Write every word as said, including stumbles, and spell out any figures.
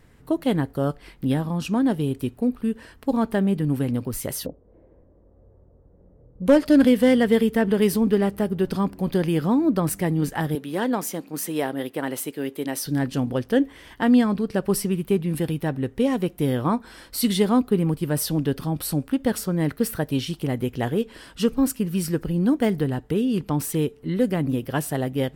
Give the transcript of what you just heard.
qu'aucun accord ni arrangement n'avait été conclu pour entamer de nouvelles négociations. Bolton révèle la véritable raison de l'attaque de Trump contre l'Iran. Dans Sky News Arabia, l'ancien conseiller américain à la sécurité nationale John Bolton a mis en doute la possibilité d'une véritable paix avec Téhéran, suggérant que les motivations de Trump sont plus personnelles que stratégiques. Il a déclaré « Je pense qu'il vise le prix Nobel de la paix. Il pensait le gagner grâce à la guerre